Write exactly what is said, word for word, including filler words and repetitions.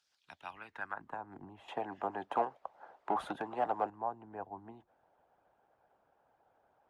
La parole est à Madame Michèle Bonneton, pour soutenir l'amendement numéro mille.